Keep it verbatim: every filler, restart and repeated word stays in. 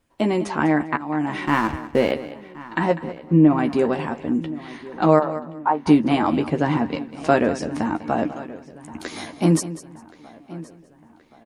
an entire hour and a half that I have no idea what happened. Or I do now because I have photos of that. But and